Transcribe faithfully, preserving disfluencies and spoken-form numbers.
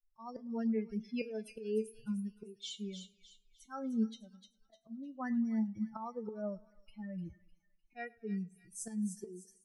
All in wonder the heroes gazed on the great shield, telling each other that only one man in all the world could carry it, Heracles, the son of Zeus.